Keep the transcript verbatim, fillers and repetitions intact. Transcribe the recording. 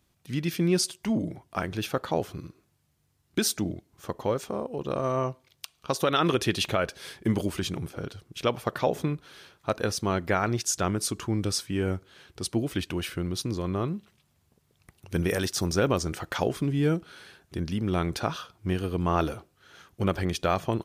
Wie definierst du eigentlich Verkaufen? Bist du Verkäufer oder hast du eine andere Tätigkeit im beruflichen Umfeld? Ich glaube, Verkaufen hat erstmal gar nichts damit zu tun, dass wir das beruflich durchführen müssen, sondern, wenn wir ehrlich zu uns selber sind, verkaufen wir den lieben langen Tag mehrere Male, unabhängig davon,